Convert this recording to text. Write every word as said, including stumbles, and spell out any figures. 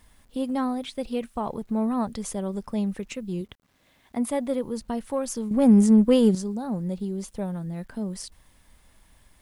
He acknowledged that he had fought with Moraunt to settle the claim for tribute, and said that it was by force of winds and waves alone that he was thrown on their coast.